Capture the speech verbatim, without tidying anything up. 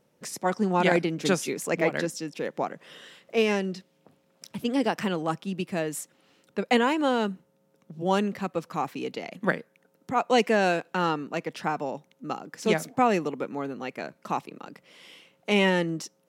sparkling water. Yeah, I didn't drink juice. Like water. I just did straight up water. And I think I got kind of lucky because, the, and I'm a one cup of coffee a day. Right. Pro- like a, um, like a travel mug. So yeah. It's probably a little bit more than like a coffee mug. And